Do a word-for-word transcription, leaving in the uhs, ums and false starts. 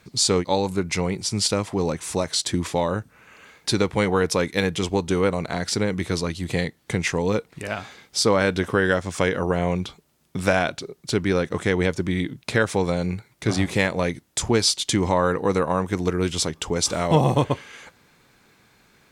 So all of the joints and stuff will like flex too far to the point where it's like, and it just will do it on accident because like you can't control it. Yeah. So I had to choreograph a fight around that to be like, okay, we have to be careful then because oh. you can't like twist too hard or their arm could literally just like twist out. Oh.